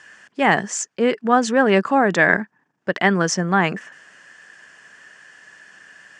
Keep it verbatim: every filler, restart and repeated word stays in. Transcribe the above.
Yes, it was really a corridor, but endless in length.